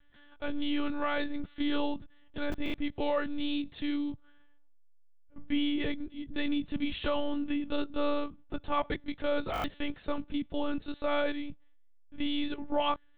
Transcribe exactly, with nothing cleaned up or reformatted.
a new and rising field, and I think people are need to be they need to be shown the, the, the, the topic, because I think some people in society, these rock